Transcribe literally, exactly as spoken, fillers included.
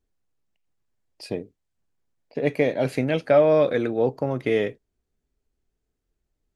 Sí. Sí, es que al fin y al cabo el WoW como que